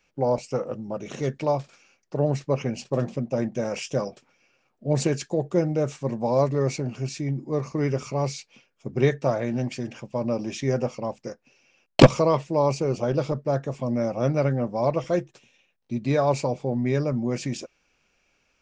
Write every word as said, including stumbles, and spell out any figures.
plaaste in Marigetla, Tromsburg en Springfontein te herstel. Ons het skokkende verwaarlosing gesien, oorgroeide gras, verbreekte heininge en gevandaliseerde grafte. Begrafplase is heilige plekke van herinnering en waardigheid. Die D A sal formele mosies